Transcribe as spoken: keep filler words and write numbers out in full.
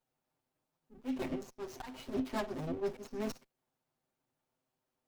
Dickens was actually travelling with his mistress.